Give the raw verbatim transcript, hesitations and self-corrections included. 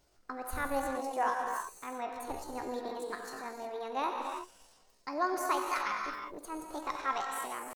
our metabolism has dropped and we're potentially not moving as much as when we were younger. Alongside that, we tend to pick up habits around